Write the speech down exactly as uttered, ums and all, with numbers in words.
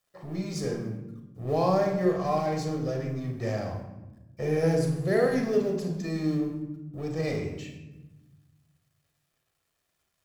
reason why your eyes are letting you down. And it has very little to do with age.